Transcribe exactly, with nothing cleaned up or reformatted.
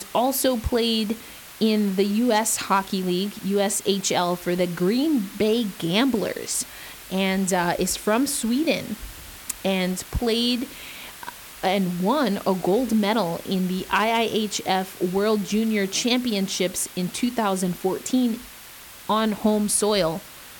Also played in the U S Hockey League, U S H L, for the Green Bay Gamblers, and uh, is from Sweden, and played and won a gold medal in the I I H F World Junior Championships in two thousand fourteen on home soil